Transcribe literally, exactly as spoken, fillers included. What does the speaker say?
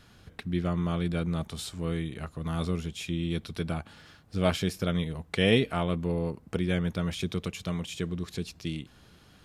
Keby vám mali dať na to svoj ako názor, že či je to teda z vašej strany OK, alebo pridajme tam ešte toto, čo tam určite budú chcieť tí